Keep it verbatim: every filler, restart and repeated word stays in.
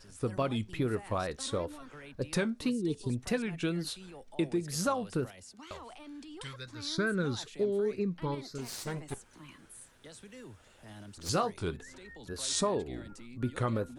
the body purify itself. Attempting with intelligence, it exalteth itself, to the discerners all impulses sanctify. Yes, we do. And I'm exalted, the soul becometh